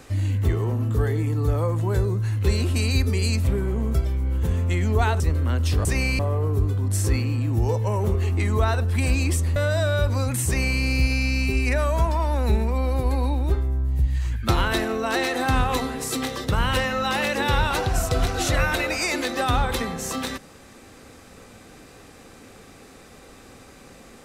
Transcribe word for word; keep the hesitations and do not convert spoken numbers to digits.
Your great love will lead me through. You are in my troubled sea. Whoa, you are the peace troubled sea. Oh, my lighthouse, my lighthouse, shining in the darkness.